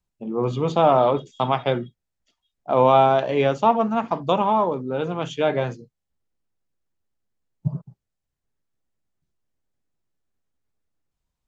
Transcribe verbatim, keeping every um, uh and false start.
البسبوسة قلت طعمها حلو. هو هي صعبة إن أنا أحضرها ولا لازم أشتريها جاهزة؟